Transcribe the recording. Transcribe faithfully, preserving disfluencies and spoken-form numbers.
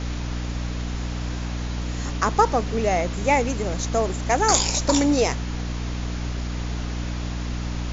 А папа гуляет, я видела, что он сказал, что мне